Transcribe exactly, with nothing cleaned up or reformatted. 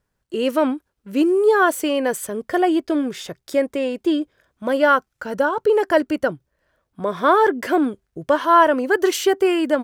एवं विन्यासेन सङ्कलयितुं शक्यन्ते इति मया कदापि न कल्पितम्। महार्घम् उपहारमिव दृश्यते इदम्!